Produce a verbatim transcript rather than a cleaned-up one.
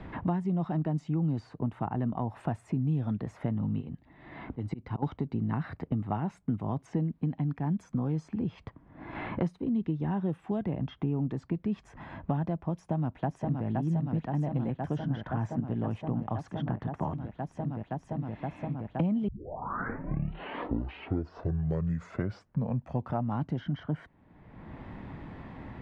war sie noch ein ganz junges und vor allem auch faszinierendes Phänomen. Denn sie tauchte die Nacht im wahrsten Wortsinn in ein ganz neues Licht. Erst wenige Jahre vor der Entstehung des Gedichts war der Potsdamer Platz in Berlin mit einer elektrischen Straßenbeleuchtung ausgestattet worden. Ähnlich von Manifesten und programmatischen Schriften